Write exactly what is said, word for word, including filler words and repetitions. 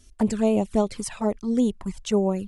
Andrea felt his heart leap with joy.